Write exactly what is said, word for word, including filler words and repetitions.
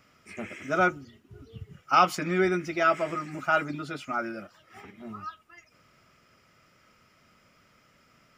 जरा आपसे निवेदन है कि आप अपने मुखार बिंदु से सुना दे जरा।